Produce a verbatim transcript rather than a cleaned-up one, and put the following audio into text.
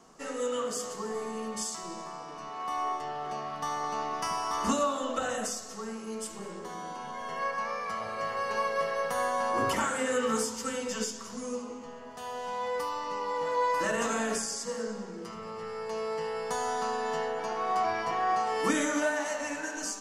Pulled by a strange wind, we're carrying the strangest crew that ever sinned. We're